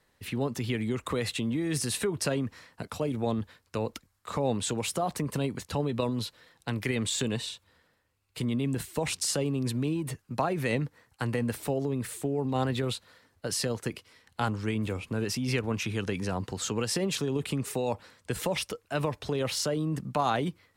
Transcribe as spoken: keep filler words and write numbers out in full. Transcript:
if you want to hear your question used, is full-time at Clyde one dot com. So we're starting tonight with Tommy Burns and Graham Souness. Can you name the first signings made by them and then the following four managers at Celtic and Rangers? Now it's easier once you hear the example. So we're essentially looking for the first ever player signed by